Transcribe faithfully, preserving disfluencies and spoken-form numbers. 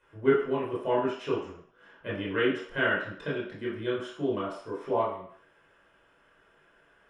whipped one of the farmer's children, and the enraged parent intended to give the young schoolmaster a flogging.